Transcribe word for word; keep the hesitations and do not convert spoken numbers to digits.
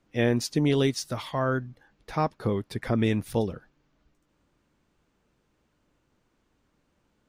and stimulates the hard top coat to come in fuller.